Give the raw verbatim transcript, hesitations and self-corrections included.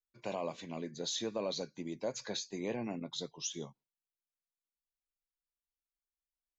tractarà la finalització de les activitats que estigueren en execució.